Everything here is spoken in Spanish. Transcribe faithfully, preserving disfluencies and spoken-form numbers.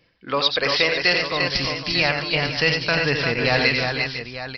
Los presentes consistían en cestas de cereales,